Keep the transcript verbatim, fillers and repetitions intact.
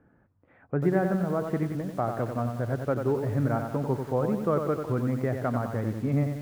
वज़ीर-ए-आज़म नवाज शरीफ ने पाक अफगान सरहद पर दो अहम रास्तों को फौरी तौर पर खोलने के अहकाम जारी किए हैं।